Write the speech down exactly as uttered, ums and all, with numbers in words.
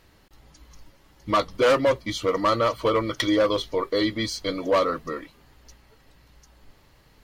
McDermott y su hermana fueron criados por Avis en Waterbury.